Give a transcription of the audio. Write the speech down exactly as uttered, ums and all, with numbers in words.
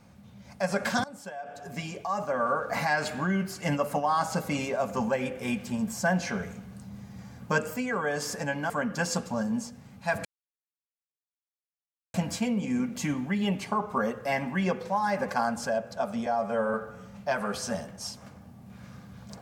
As a concept, the other has roots in the philosophy of the late eighteenth century. But theorists in a number of different disciplines have continued to reinterpret and reapply the concept of the other ever since.